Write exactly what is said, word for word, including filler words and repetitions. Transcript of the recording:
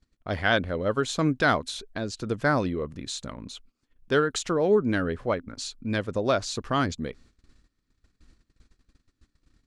I had, however, some doubts as to the value of these stones. Their extraordinary whiteness nevertheless surprised me.